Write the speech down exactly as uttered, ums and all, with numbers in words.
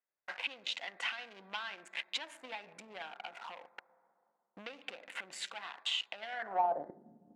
pinched and tiny minds, just the idea of hope. Make it from scratch, air and water.